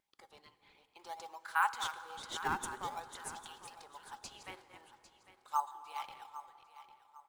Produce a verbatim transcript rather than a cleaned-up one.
gewinnen, in der demokratisch gewählte Staatsoberhäupter sich gegen die Demokratie wenden, brauchen wir Erinnerungen.